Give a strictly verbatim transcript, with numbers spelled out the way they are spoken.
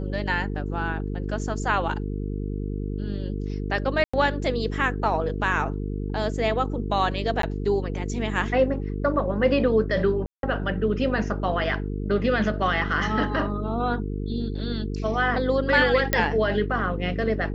ด้วยนะ แบบว่ามันก็เศร้าๆอ่ะ อืม แต่ก็ไม่รู้ว่าจะมีภาคต่อหรือเปล่า เออแสดงว่าคุณปอนี่ก็แบบดูเหมือนกันใช่ไหมคะไม่ไม่ต้องบอกว่าไม่ได้ดูแต่ดูแบบมันดูที่มันสปอยอะดูที่มันสปอยอะค่ะ อ๋อ อืมอืมเพราะว่ามันลุ้นไม่มากรู้เลยว่าจะค่ะ กลัวหรือเปล่าไงก็เลยแบบ